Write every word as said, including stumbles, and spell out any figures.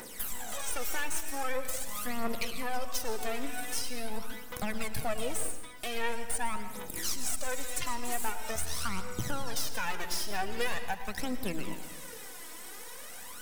So fast forward from eight-year-old children to our mid-twenties, and um, she started telling me about this hot Polish guy that she had met at the company.